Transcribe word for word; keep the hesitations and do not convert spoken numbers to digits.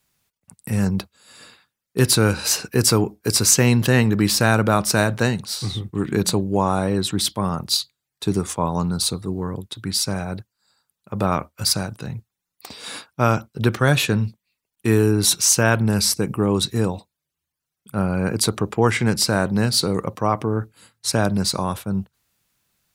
And it's a it's a it's a sane thing to be sad about sad things. Mm-hmm. It's a wise response to the fallenness of the world to be sad about a sad thing. Uh, depression is sadness that grows ill. Uh, it's a proportionate sadness, a, a proper sadness often,